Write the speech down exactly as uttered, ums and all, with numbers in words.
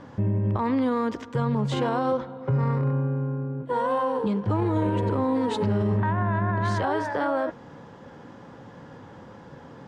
Помню, ты тогда молчал. Не думаю, что он ждал. Все стало